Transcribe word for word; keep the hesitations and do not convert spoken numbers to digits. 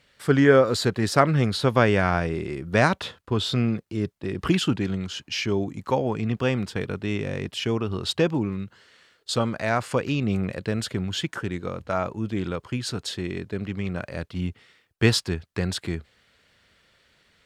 For lige at sætte det i sammenhæng, så var jeg øh, vært på sådan et øh, prisuddelingshow i går inde i Bremen Teater. Det er et show, der hedder Stepulden, som er foreningen af danske musikkritikere, der uddeler priser til dem, de mener er de bedste danske